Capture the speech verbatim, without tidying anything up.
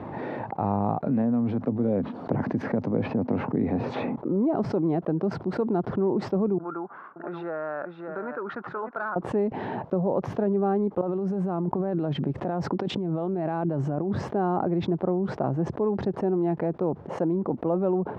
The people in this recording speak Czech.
A nejenom, že to bude praktické, to bude ještě trošku i hezčí. Mě osobně tento způsob nadchnul už z toho důvodu, že, že by mi to ušetřilo práci toho odstraňování plevilu ze zámkové dlažby, která skutečně velmi ráda zarůstá a když neprorůstá ze spodu, přece jenom nějaké to semínko plevilu